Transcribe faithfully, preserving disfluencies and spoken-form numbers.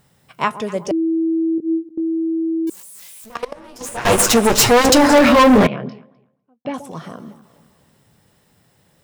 After the death, Naomi decides to return to her homeland of Bethlehem.